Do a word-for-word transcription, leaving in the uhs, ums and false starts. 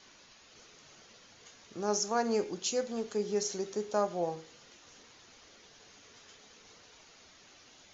название учебника если ты того